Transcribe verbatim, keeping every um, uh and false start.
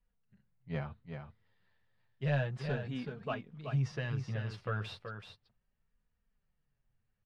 Yeah, yeah. Yeah, and so yeah, he, so like, he, like he says, he you know, his first, first